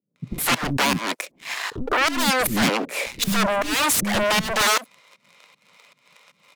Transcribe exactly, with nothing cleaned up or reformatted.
feedback. What do you think? Should we ask Amanda?